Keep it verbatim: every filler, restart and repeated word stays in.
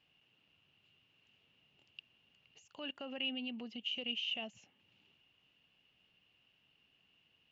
сколько времени будет через час